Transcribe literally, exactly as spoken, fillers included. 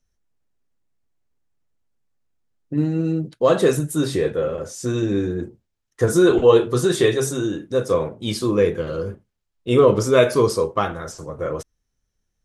嗯，完全是自学的，是，可是我不是学就是那种艺术类的，因为我不是在做手办啊什么的，